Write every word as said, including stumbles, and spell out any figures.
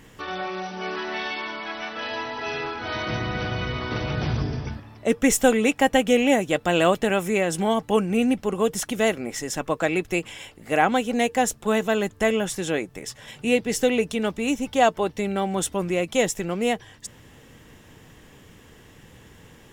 Επιστολή καταγγελία για παλαιότερο βιασμό από νυν υπουργό της κυβέρνησης, αποκαλύπτει γράμμα γυναίκας που έβαλε τέλος στη ζωή της. Η επιστολή κοινοποιήθηκε από την Ομοσπονδιακή Αστυνομία